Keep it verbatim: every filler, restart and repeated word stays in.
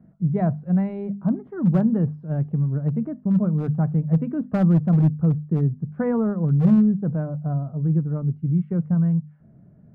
Yes, and I, I'm not sure when this uh, came over. I think at one point we were talking, I think it was probably somebody posted the trailer or news about uh, A League of Their Own, the T V show coming.